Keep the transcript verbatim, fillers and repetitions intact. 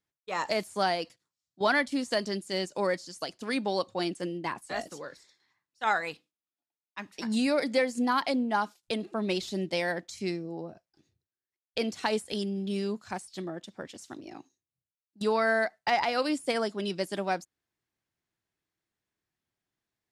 Yeah. It's like one or two sentences, or it's just like three bullet points, and that's, that's it. That's the worst. Sorry. I'm trying. You're, there's not enough information there to entice a new customer to purchase from you. You're, I, I always say, like, when you visit a website,